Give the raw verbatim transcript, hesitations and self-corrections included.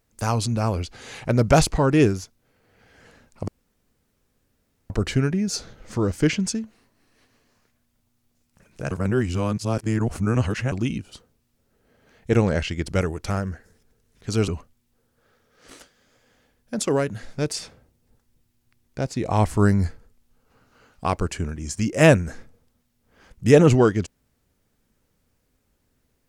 one thousand dollars. And the best part is opportunities for efficiency. That vendor is on side the harsh leaves. It only actually gets better with time because there's a and so right that's that's the offering opportunities. The N, the N is where it gets